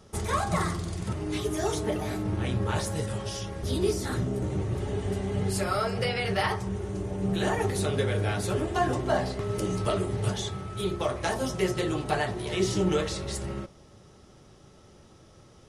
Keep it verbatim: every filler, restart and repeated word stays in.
¡Escapa! Hay dos, ¿verdad? Hay más de dos. ¿Quiénes son? ¿Son de verdad? Claro que son de verdad. Son umpalumpas. ¿Umpalumpas? Importados desde Lumpalandia. Eso no existe.